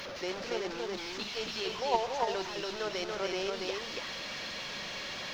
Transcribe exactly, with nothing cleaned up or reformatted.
dentro de mí y que llegó a lo divino dentro de ella.